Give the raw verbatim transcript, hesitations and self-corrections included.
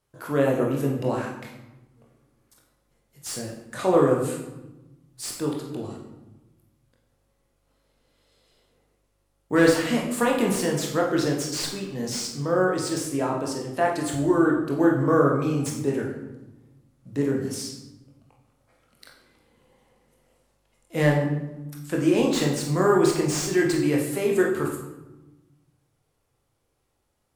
red or even black. It's a color of spilt blood. Whereas frankincense represents sweetness, myrrh is just the opposite. In fact, its word, the word myrrh means bitter, bitterness. And for the ancients, myrrh was considered to be a favorite perfume.